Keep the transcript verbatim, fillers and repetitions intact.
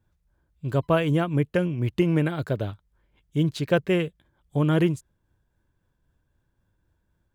ᱜᱟᱯᱟ ᱤᱧᱟᱜ ᱢᱤᱫᱴᱟᱝ ᱢᱤᱴᱤᱝ ᱢᱮᱱᱟᱜ ᱟᱠᱟᱫᱟ, ᱤᱧ ᱪᱤᱠᱟᱹᱛᱮ ᱚᱱᱟᱨᱮᱧ